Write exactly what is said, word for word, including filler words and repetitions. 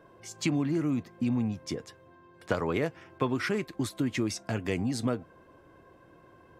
стимулирует иммунитет. Второе – повышает устойчивость организма